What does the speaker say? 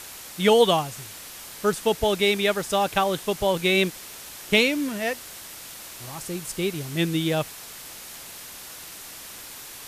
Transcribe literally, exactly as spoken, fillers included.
the old Ozzie. First football game he ever saw, college football game, came at Ross-Ade Stadium in the uh,